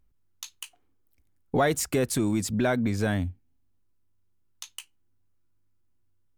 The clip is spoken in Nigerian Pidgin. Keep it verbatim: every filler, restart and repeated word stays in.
White kettle with black design.